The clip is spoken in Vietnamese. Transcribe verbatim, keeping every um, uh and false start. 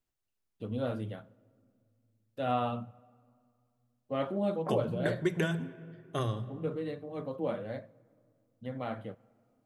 kiểu như là gì nhỉ. Ờ, và cũng hơi có tuổi rồi Cũng được ấy. biết đến. Ờ. Cũng được biết đến, cũng hơi có tuổi đấy, nhưng mà kiểu